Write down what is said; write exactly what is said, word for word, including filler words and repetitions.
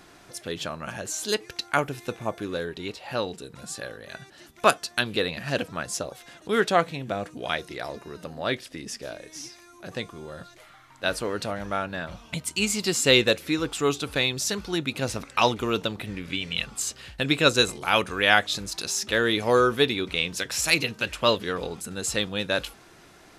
Let's Play genre has slipped out of the popularity it held in this area. But I'm getting ahead of myself. We were talking about why the algorithm liked these guys. I think we were. That's what we're talking about now. It's easy to say that Felix rose to fame simply because of algorithm convenience, and because his loud reactions to scary horror video games excited the twelve-year-olds in the same way that